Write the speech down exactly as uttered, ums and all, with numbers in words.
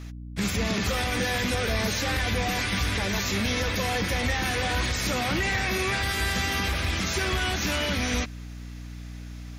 にせんごねんの列車で悲しみを越えてなら少年は